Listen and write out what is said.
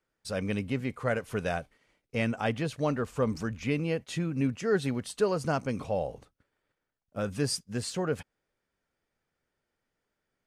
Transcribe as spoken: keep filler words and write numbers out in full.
So I'm going to give you credit for that. And I just wonder, from Virginia to New Jersey, which still has not been called, uh, this this sort of